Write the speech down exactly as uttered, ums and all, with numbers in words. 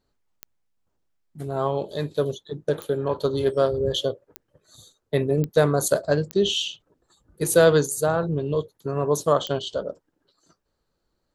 انا هو انت مشكلتك في النقطة دي ايه بقى يا باشا؟ ان انت ما سألتش ايه سبب الزعل من نقطة ان انا بسهر عشان اشتغل.